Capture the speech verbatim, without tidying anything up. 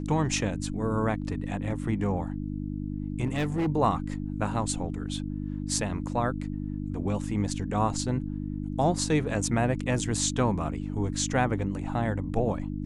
Storm sheds were erected at every door. In every block, the householders, Sam Clark, the wealthy Mister Dawson, all save asthmatic Ezra Stowbody, who extravagantly hired a boy,